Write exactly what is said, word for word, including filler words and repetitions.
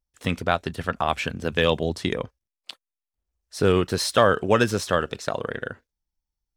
think about the different options available to you. So to start, what is a startup accelerator?